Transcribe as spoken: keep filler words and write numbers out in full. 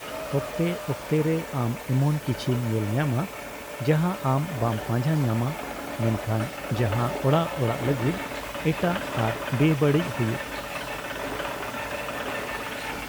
ᱚᱠᱛᱮ ᱚᱠᱛᱮ ᱨᱮ ᱟᱢ ᱮᱢᱚᱱ ᱠᱤᱪᱷᱤᱢ ᱧᱮᱞ ᱧᱟᱢᱟ ᱡᱟᱦᱟᱸ ᱟᱢ ᱵᱟᱢ ᱯᱟᱸᱡᱟ ᱧᱟᱢᱟ, ᱢᱮᱱᱠᱷᱟᱱ ᱡᱟᱦᱟᱸ ᱚᱲᱟᱜ ᱚᱲᱟᱜ ᱞᱟᱹᱜᱤᱫ ᱮᱴᱟᱜ ᱟᱨ ᱵᱮᱼᱵᱟᱹᱲᱤᱡ ᱦᱩᱭᱩᱜ ᱾